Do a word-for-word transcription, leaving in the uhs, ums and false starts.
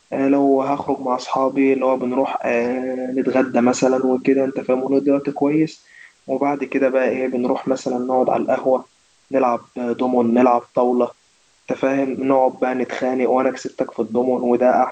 آه، لو هخرج مع أصحابي اللي هو بنروح آه، نتغدى مثلا وكده، أنت فاهم، ونقضي وقت كويس. وبعد كده بقى إيه، بنروح مثلا نقعد على القهوة، نلعب دومون، نلعب طاولة. أنت فاهم، نقعد بقى نتخانق وأنا كسبتك في الضمن، وده